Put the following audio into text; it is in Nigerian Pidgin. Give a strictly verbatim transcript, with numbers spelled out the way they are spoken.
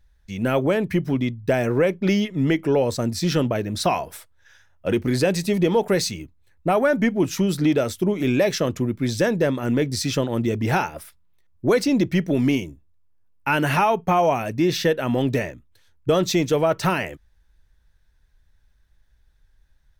Now, when people they directly make laws and decisions by themselves, representative democracy. Now, when people choose leaders through election to represent them and make decisions on their behalf, what the people mean and how power they shared among them don't change over time.